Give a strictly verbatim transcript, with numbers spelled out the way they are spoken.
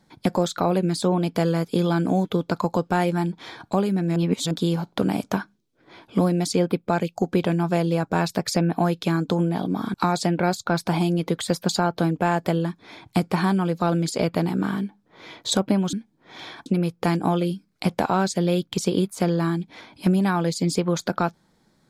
ja koska olimme suunnitelleet illan uutuutta koko päivän, olimme myös kiihottuneita. Luimme silti pari Cupido-novellia päästäksemme oikeaan tunnelmaan. Aasen raskaasta hengityksestä saatoin päätellä, että hän oli valmis etenemään. Sopimus nimittäin oli, että Aase leikkisi itsellään ja minä olisin sivusta kat-